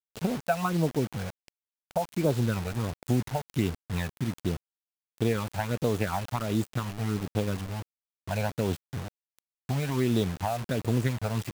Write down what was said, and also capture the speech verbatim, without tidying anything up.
소 짱 많이 먹고 올 거예요. 터키가 준다는 거죠. 두 터키, 네, 튀르키예. 그래요. 잘 갔다 오세요. 앙카라, 이스탄불부터 해가지고 많이 갔다 오십시오. 공일오일 님, 다음 달 동생 결혼식